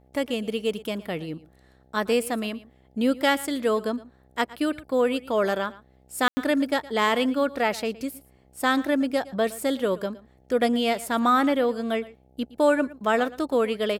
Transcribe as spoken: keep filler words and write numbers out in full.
ശ്രദ്ധ കേന്ദ്രീകരിക്കാൻ കഴിയും. അതേസമയം, ന്യൂകാസിൽ രോഗം, അക്യൂട്ട് കോഴി കോളറ, സാംക്രമിക ലാറിംഗോട്രാഷൈറ്റിസ്, സാംക്രമിക ബർസൽ രോഗം തുടങ്ങിയ സമാന രോഗങ്ങൾ ഇപ്പോഴും വളർത്തുകോഴികളെ